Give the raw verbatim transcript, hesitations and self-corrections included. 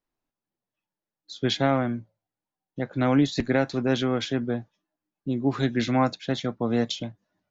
"Słyszałem, jak na ulicy grat uderzył o szyby i głuchy grzmot przeciął powietrze."